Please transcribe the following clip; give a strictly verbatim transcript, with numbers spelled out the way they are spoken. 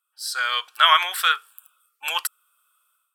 So, no, I'm all for more